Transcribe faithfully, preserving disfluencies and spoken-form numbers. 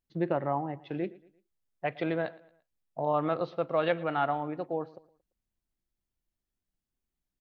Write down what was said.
भी कर रहा हूँ एक्चुअली। एक्चुअली मैं और मैं उस पर प्रोजेक्ट बना रहा हूँ अभी तो कोर्स